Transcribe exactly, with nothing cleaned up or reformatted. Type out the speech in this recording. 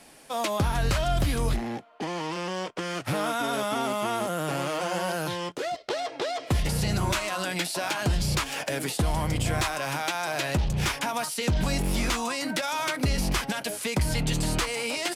Oh, I love you. Ah. It's in the way I learn your silence. Every storm you try to hide. How I sit with you in darkness, not to fix it, just to stay in.